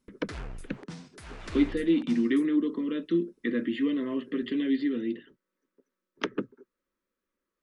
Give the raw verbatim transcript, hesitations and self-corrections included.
Bakoitzari hirurehun euro kobratu eta pisuan hamabost pertsona bizi badira.